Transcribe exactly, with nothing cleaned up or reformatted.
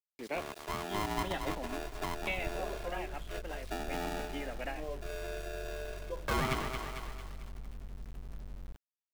หรือถ้าไม่อยากให้ผมแก้ก็ได้ครับไม่เป็นไรผมไม่ทำแบบที่เราก็ได้